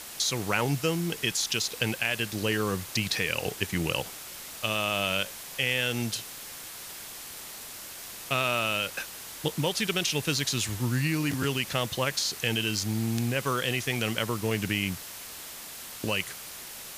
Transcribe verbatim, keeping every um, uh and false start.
surround them. It's just an added layer of detail, if you will. Uh, and uh, multidimensional physics is really, really complex, and it is never anything that I'm ever going to be, like,